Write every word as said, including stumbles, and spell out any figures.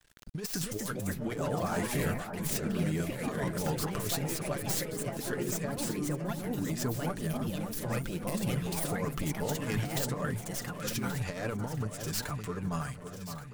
Missus Warden, will I here consider me a vulgar person suffice? There is absolutely no reason why any of four people in the story should have had a moment's discomfort of mind.